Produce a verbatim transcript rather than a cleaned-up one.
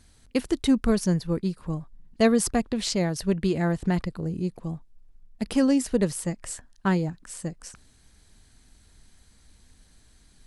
If the two persons were equal, their respective shares would be arithmetically equal. Achilles would have six, Ajax six.